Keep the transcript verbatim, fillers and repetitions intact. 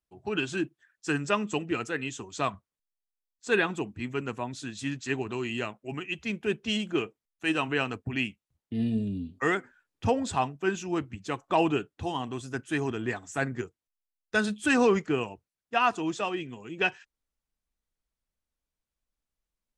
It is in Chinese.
或者是整张总表在你手上，这两种评分的方式，其实结果都一样。我们一定对第一个非常非常的不利，嗯，而通常分数会比较高的，通常都是在最后的两三个，但是最后一个哦，压轴效应哦，应该